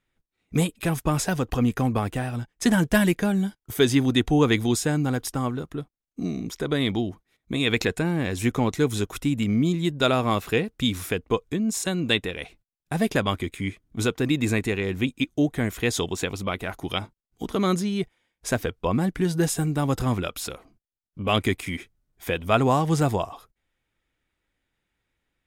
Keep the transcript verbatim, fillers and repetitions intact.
Mais quand vous pensez à votre premier compte bancaire, tu sais, dans le temps à l'école, là, vous faisiez vos dépôts avec vos scènes dans la petite enveloppe. Là. Hum, c'était bien beau. Mais avec le temps, ce vieux compte-là vous a coûté des milliers de dollars en frais, puis vous ne faites pas une scène d'intérêt. Avec la Banque Q, vous obtenez des intérêts élevés et aucun frais sur vos services bancaires courants. Autrement dit, ça fait pas mal plus de scènes dans votre enveloppe, ça. Banque Q, faites valoir vos avoirs.